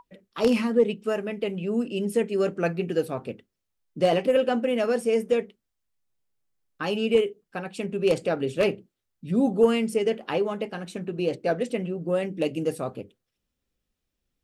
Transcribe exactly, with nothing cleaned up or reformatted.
I have a requirement and you insert your plug into the socket. The electrical company never says that I need a connection to be established, right? You go and say that I want a connection to be established and you go and plug in the socket.